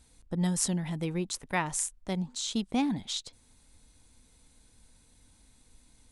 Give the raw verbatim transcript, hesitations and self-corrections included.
But no sooner had they reached the grass than she vanished.